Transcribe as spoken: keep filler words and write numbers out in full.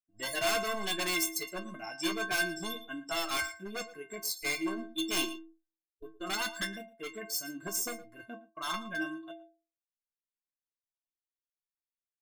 देहरादून नगरे स्थितं राजीव गांधी अन्ताराष्ट्रिय क्रिकेट स्टेडियम इति उत्तराखंड क्रिकेट संघस्य गृह प्रांगणम्